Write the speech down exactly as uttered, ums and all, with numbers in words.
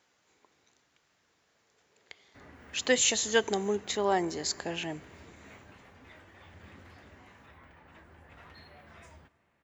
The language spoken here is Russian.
что сейчас идет на мультиландия скажи